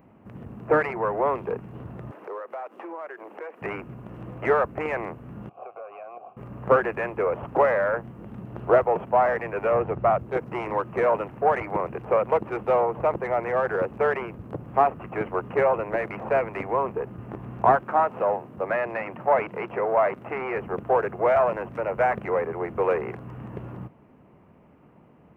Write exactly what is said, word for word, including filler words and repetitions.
thirty were wounded. There were about two hundred fifty European civilians herded into a square. Rebels fired into those, about fifteen were killed and forty wounded. So it looks as though something on the order of thirty hostages were killed and maybe seventy wounded. Our consul, the man named Hoyt, H O Y T, is reported well and has been evacuated, we believe.